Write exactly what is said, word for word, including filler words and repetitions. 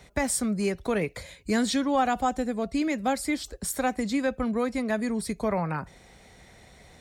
pesëmbëdhjetë korrik. Janë zgjeruar afatet e votimit varësisht strategjive për mbrojtje nga virusi korona.